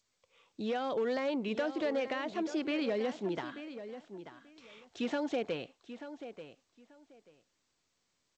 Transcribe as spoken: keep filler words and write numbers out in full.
이어 온라인 리더 수련회가 삼십 일 열렸습니다. 기성세대, 기성세대, 기성세대.